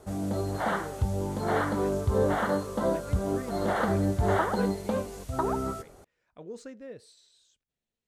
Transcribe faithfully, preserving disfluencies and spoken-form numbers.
I will say this.